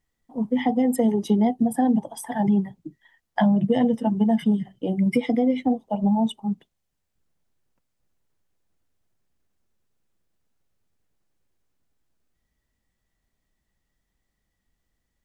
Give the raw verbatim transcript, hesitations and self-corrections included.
وفي حاجات زي الجينات مثلا بتأثر علينا، أو البيئة اللي اتربينا فيها، يعني دي حاجات احنا مختارناهاش برضه.